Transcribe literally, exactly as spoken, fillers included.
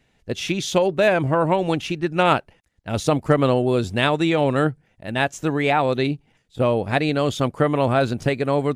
that she sold them her home when she did not. Now, some criminal was now the owner, and that's the reality. So how do you know some criminal hasn't taken over